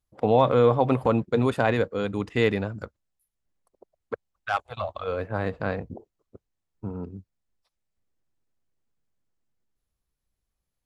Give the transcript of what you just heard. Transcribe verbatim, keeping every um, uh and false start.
ผมว่าเออเขาเป็นคนเป็นผู้ชายที่แบบเออดูเท่ดีนะแบบดำไม่หรอกเออใช่ใช่อืม